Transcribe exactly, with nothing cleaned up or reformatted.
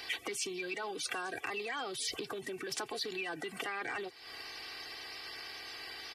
decidió ir a buscar aliados y contempló esta posibilidad de entrar a los